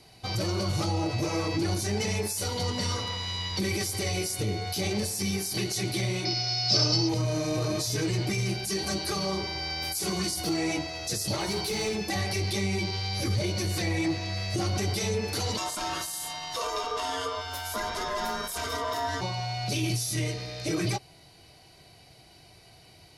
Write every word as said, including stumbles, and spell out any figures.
The whole world knows her name, so now biggest days they came to see us switch a game. Oh, should it be difficult to explain just why you came back again? You hate the fame, love the game, cold as us. Eat shit, here we go.